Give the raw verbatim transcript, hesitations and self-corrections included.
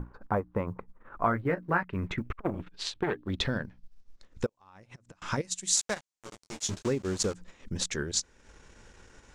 I think, are yet lacking to prove spirit return, though I have the highest respect for the patient labors of Misters